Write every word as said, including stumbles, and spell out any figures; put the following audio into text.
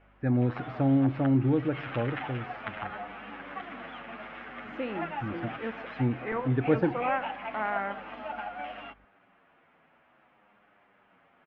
Temos, são, são duas lexicógrafas. Sim, sim. Eu, sim. Eu, e depois eu você... sou a, a